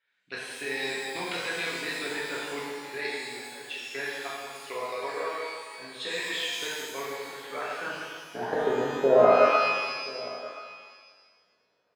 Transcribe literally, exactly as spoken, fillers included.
بس نقطة تانية بالنسبة إن أنت تقول تلاقي شيفات هنا في مصر ولا برّه، أنا شايف الشيفات اللي برّه ممكن تبقى أحسن، من حيث إن أنت